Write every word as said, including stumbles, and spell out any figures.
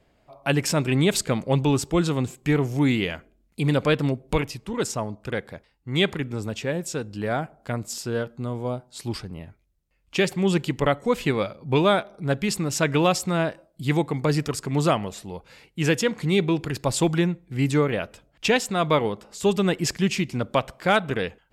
Александре Невском он был использован впервые. Именно поэтому партитура саундтрека не предназначается для концертного слушания. Часть музыки Прокофьева была написана согласно его композиторскому замыслу, и затем к ней был приспособлен видеоряд. Часть, наоборот, создана исключительно под кадры,